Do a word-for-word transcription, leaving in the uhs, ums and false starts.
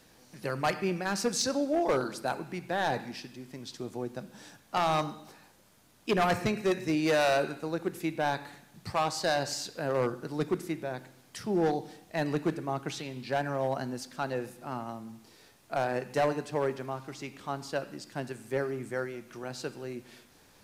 There might be massive civil wars. That would be bad. You should do things to avoid them. Um, you know, I think that the, uh, that the liquid feedback process or the liquid feedback tool and liquid democracy in general and this kind of um, uh, delegatory democracy concept, these kinds of very, very aggressively